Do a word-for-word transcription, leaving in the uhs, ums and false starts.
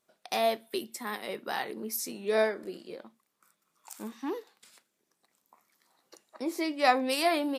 every time, everybody. Let me see your video. Mm-hmm. Let me see your video.